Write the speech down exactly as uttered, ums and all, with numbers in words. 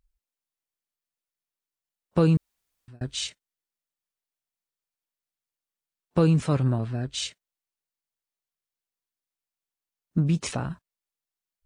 Poinformować. Poinformować. Bitwa.